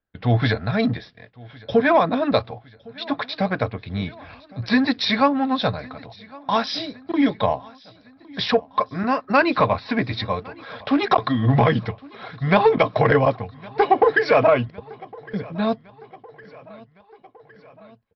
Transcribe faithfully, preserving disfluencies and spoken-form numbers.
豆腐じゃないんですね。これは何だと。一口食べた時に、全然違うものじゃないかと。味というか、食感、な、何かが全て違うと。とにかくうまいと。なんだこれはと。豆腐じゃないと。な